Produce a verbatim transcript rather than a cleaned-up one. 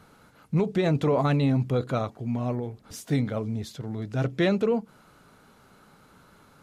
Nu pentru a ne împăca cu malul stâng al nistrului, dar pentru